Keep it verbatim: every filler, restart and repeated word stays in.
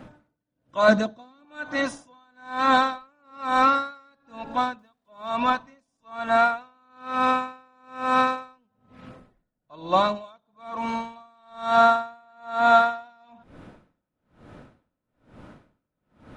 قد قامت الصلاة قد قامت الصلاة الله أكبر الله